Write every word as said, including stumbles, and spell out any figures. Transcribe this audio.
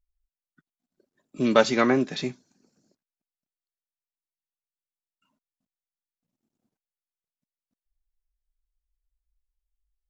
Básicamente, sí.